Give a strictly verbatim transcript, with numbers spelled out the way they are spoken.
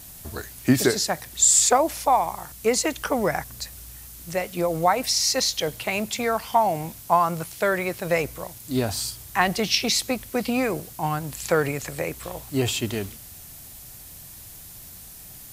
Wait, he Just said, a second. So far, is it correct that your wife's sister came to your home on the thirtieth of April? Yes. And did she speak with you on the thirtieth of April? Yes, she did.